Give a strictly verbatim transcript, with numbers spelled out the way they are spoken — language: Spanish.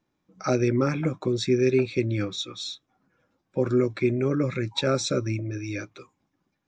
Además los considera ingeniosos, por lo que no los rechaza de inmediato.